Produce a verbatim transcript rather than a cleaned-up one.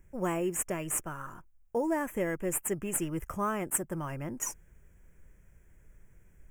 Waves Day Spa. All our therapists are busy with clients at the moment.